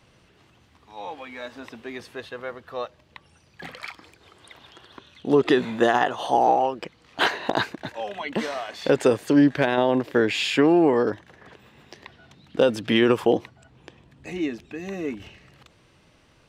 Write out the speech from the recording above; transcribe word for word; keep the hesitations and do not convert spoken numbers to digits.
Oh my gosh, that's the biggest fish I've ever caught. Look at that hog. Oh my gosh. That's a three pound for sure. That's beautiful. He is big.